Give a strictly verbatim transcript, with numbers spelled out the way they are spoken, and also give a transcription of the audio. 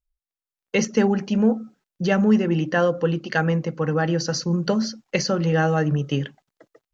Este último, ya muy debilitado políticamente por varios asuntos, es obligado a dimitir.